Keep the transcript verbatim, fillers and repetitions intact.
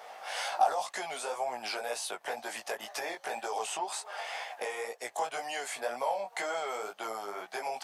Alors que nous avons une jeunesse pleine de vitalité, pleine de ressources, et, et quoi de mieux finalement que de démontrer